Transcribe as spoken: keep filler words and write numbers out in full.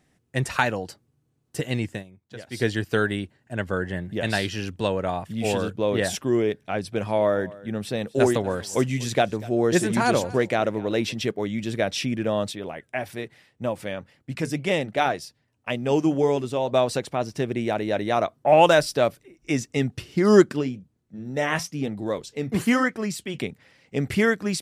entitled to anything just yes. because you're thirty and a virgin, yes. and now you should just blow it off. You or, should just blow it. Yeah. Screw it. It's been hard. You know what I'm saying? That's or, the worst. Or you just got divorced it's and entitled. you just break out of a relationship, or you just got cheated on, so you're like, F it. No, fam. Because again, guys, I know the world is all about sex positivity, yada, yada, yada. All that stuff is empirically nasty and gross. Empirically speaking. Empirically speaking.